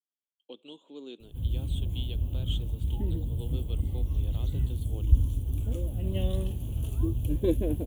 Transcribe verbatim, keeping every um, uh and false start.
Одну хвилину, я собі, як перший заступник голови Верховної Ради, дозволю.